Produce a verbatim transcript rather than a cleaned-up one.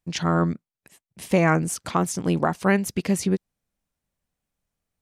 Charm fans constantly reference, because he was